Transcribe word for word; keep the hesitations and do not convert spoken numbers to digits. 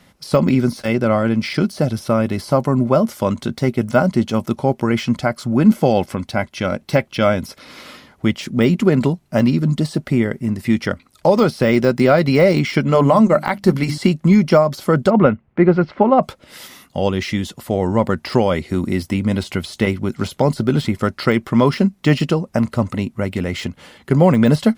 Some even say that Ireland should set aside a sovereign wealth fund to take advantage of the corporation tax windfall from tech, gi- tech giants, which may dwindle and even disappear in the future. Others say that the I D A should no longer actively seek new jobs for Dublin because it's full up. All issues for Robert Troy, who is the Minister of State with responsibility for trade promotion, digital and company regulation. Good morning, Minister.